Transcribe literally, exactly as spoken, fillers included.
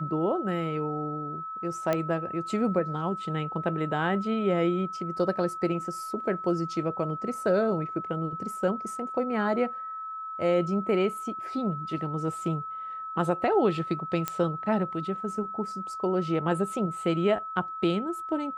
mudou, né? Eu, eu saí da. Eu tive o burnout, né, em contabilidade, e aí tive toda aquela experiência super positiva com a nutrição, e fui para a nutrição, que sempre foi minha área é, de interesse fim, digamos assim. Mas até hoje eu fico pensando, cara, eu podia fazer o curso de psicologia, mas assim, seria apenas por